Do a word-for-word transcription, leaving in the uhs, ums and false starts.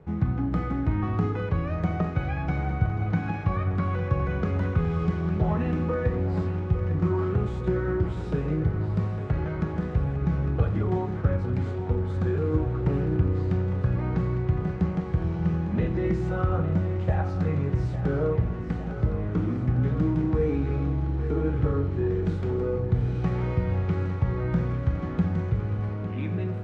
Morning breaks and the rooster sings, but your presence still clings. Midday sun casting its spell. Who knew waiting could hurt this well?